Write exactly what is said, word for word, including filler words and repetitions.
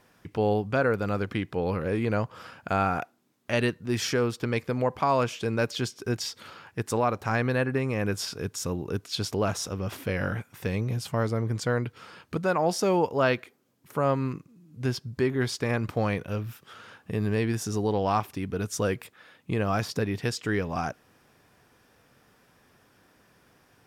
people better than other people, or, you know, uh, edit these shows to make them more polished. And that's just, it's, it's a lot of time in editing, and it's, it's a, it's just less of a fair thing as far as I'm concerned. But then also, like, from this bigger standpoint of, and maybe this is a little lofty, but it's like, you know, I studied history a lot.